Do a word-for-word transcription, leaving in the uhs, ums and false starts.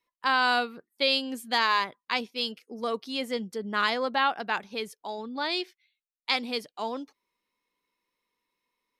of things that I think Loki is in denial about, about his own life and his own